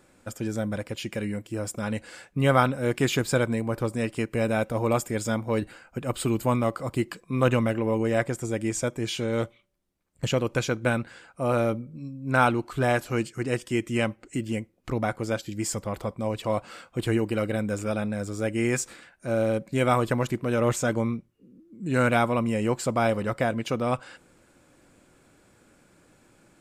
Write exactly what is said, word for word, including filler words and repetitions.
ezt, hogy az embereket sikerüljön kihasználni. Nyilván később szeretnék majd hozni egy-két példát, ahol azt érzem, hogy, hogy abszolút vannak, akik nagyon meglovagolják ezt az egészet, és, és adott esetben uh, náluk lehet, hogy, hogy egy-két ilyen, így ilyen próbálkozást így visszatarthatna, hogyha, hogyha jogilag rendezve lenne ez az egész. Uh, nyilván, hogyha most itt Magyarországon jön rá valamilyen jogszabály, vagy akármicsoda,